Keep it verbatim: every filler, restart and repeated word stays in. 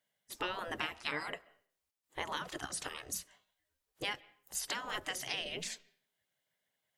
Ball in the backyard. I loved those times. Yet, still at this age,